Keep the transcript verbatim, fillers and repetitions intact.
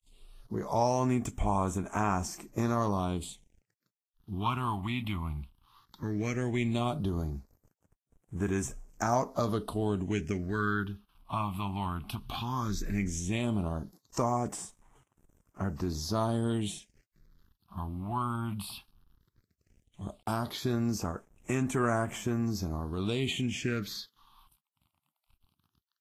We all need to pause and ask in our lives, what are we doing or what are we not doing that is out of accord with the word of the Lord? To pause and examine our thoughts, our desires, our words, our actions, our interactions, and our relationships.